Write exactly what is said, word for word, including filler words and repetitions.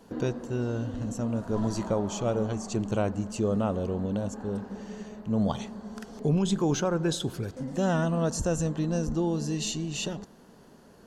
Pet înseamnă că muzica ușoară, hai să zicem tradițională românească, nu moare. O muzică ușoară de suflet. Da, anul acesta se împlinesc douăzeci și șapte.